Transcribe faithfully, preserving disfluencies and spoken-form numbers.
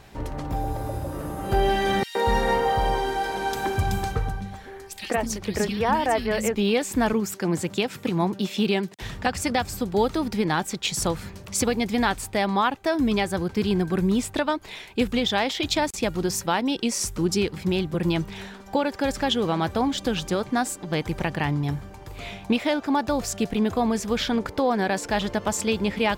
Здравствуйте, друзья! Радио эс би эс на русском языке в прямом эфире. Как всегда, в субботу в двенадцать часов. Сегодня двенадцатое марта, меня зовут Ирина Бурмистрова, и в ближайший час я буду с вами из студии в Мельбурне. Коротко расскажу вам о том, что ждет нас в этой программе. Михаил Комадовский прямиком из Вашингтона расскажет о последних реакциях